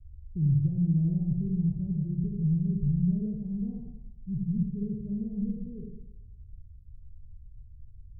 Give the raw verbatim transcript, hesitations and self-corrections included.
तुमच्या मुलाला असे नाकात बोटे घालणे थांबवायला सांगा. किती किळसवाणे आहेत ते.